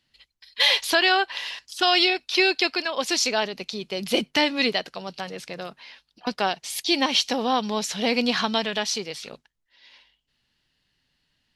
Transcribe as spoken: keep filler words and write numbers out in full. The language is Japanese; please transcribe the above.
それを、そういう究極のお寿司があるって聞いて、絶対無理だとか思ったんですけど、なんか好きな人はもうそれにハマるらしいですよ。